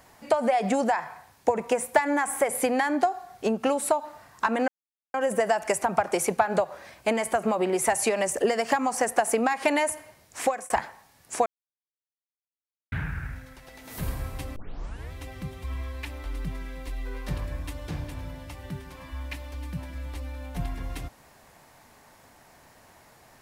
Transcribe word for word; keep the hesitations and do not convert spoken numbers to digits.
de ayuda porque están asesinando incluso a menores de edad que están participando en estas movilizaciones. Le dejamos estas imágenes. Fuerza.